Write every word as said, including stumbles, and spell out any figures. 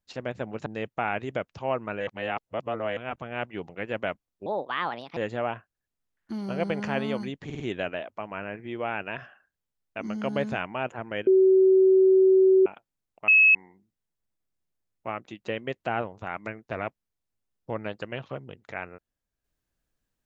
ใช่ไหมสมมติทำเนื้อปลาที่แบบทอดมาเลยมายับว่าลอยพะงาบพะงาบอยู่มันก็จะแบบโอ้ว้าวอะไรเงี้ยเข้าใจใช่ปะอืมันก็เป็นค่านิยมที่มผิดอะแหละประมาณนั้นพี่ว่านะแต่อืมันก็ไม่สามมารถทำอะไรความจิตใจเมตตาสงสารมันแต่ละคนอาจจะไม่ค่อยเหมือนกัน